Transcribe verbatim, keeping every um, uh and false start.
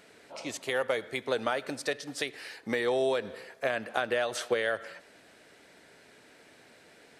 You care about people in my constituency, Mayo and, and, and elsewhere.